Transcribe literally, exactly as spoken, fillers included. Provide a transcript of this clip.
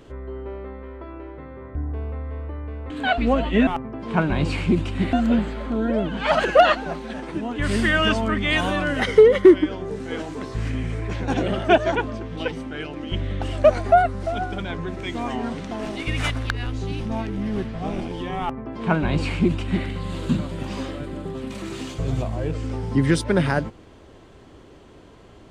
What is got an ice cream cake? Your fearless brigade leader. Fail, fail me. Please fail me. I've done everything wrong. You're gonna get an eval sheet? Not you, it's uh, yeah. Got an ice cream cake. Is the ice? You've just been had.